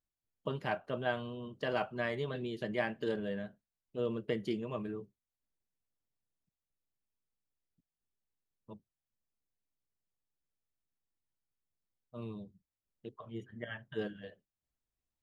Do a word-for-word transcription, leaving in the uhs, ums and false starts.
คนขับกำลังจะหลับในนี่มันมีสัญญาณเตือนเลยนะเออมันเป็นจริงก็มันไม่รู้เออที่พอมีสัญญาณเตือนเลย